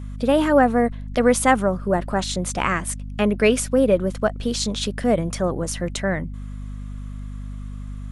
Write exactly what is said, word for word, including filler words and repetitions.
Today, however, there were several who had questions to ask, and Grace waited with what patience she could until it was her turn.